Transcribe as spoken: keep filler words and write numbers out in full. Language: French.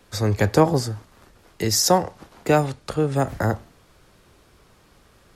soixante-quatorze et cent quatre-vingt-un.